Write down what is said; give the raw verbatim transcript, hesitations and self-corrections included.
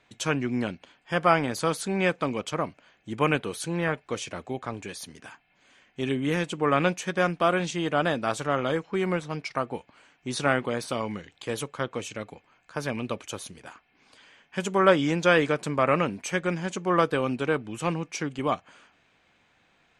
이천육 년 해방에서 승리했던 것처럼 이번에도 승리할 것이라고 강조했습니다. 이를 위해 헤즈볼라는 최대한 빠른 시일 안에 나스랄라의 후임을 선출하고 이스라엘과의 싸움을 계속할 것이라고 카셈은 덧붙였습니다. 헤즈볼라 이 인자의 이 같은 발언은 최근 헤즈볼라 대원들의 무선 호출기와